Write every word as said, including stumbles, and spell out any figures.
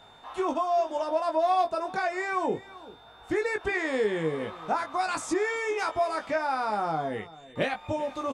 Que o Rômulo, a bola volta, não caiu. Felipe, agora sim a bola cai. É ponto no